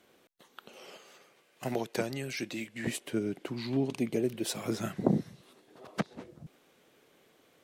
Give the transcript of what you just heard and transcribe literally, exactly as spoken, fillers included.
En Bretagne, je déguste toujours des galettes de sarrasin.